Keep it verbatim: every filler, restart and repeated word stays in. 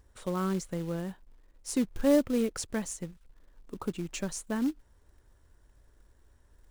Full eyes they were, superbly expressive, but could you trust them?